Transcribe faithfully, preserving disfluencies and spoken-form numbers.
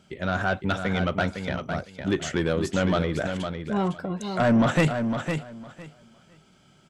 and I had nothing in my bank account. Like, literally, there was no money left. No money left. Oh gosh. And my, and my,